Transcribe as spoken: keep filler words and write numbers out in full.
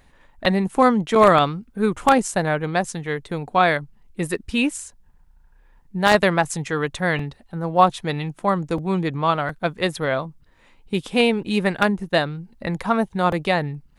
and informed Joram, who twice sent out a messenger to inquire, "Is it peace?" Neither messenger returned, and the watchman informed the wounded monarch of Israel, "He came even unto them, and cometh not again.